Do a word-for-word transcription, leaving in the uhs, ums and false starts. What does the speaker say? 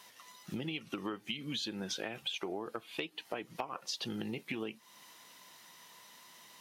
Many of the reviews in this app store are faked by bots to manipulate